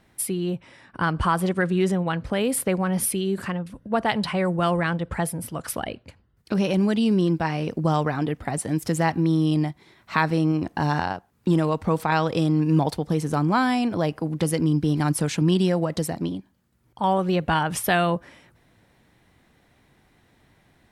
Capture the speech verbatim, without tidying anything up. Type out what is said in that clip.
see um, positive reviews in one place. They want to see kind of what that entire well-rounded presence looks like. Okay. And what do you mean by well-rounded presence? Does that mean having, uh, you know, a profile in multiple places online? Like, does it mean being on social media? What does that mean? All of the above. So